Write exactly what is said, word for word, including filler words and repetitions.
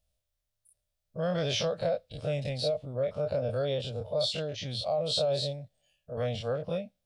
Remember the shortcut to clean things up. We right-click on the very edge of the cluster, choose Auto Sizing, arrange vertically.